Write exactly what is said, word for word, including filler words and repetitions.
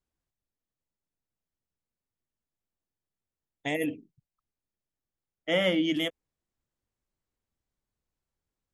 É, é, e lembra.